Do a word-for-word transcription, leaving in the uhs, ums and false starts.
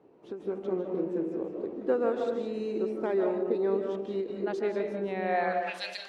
Przeznaczone pięćset złotych. Dorośli dostają pieniążki. W naszej rodzinie